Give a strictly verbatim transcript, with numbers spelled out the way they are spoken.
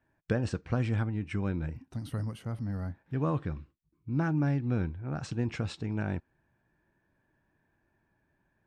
Ben, it's a pleasure having you join me. Thanks very much for having me, Ray. You're welcome. Man-Made Moon. Well, that's an interesting name.